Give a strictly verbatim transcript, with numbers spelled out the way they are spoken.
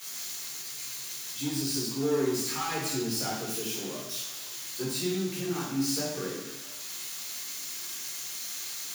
Jesus' glory is tied to his sacrificial love. The two cannot be separated.